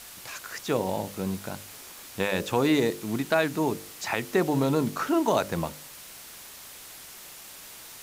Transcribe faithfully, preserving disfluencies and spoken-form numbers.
다 크죠. 그러니까 예 저희 애 우리 딸도 잘 때 보면은 크는 것 같아 막.